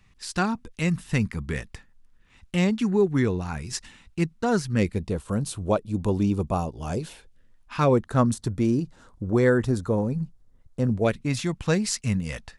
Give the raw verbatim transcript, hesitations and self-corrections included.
Stop and think a bit, and you will realize it does make a difference what you believe about life, how it comes to be, where it is going, and what is your place in it.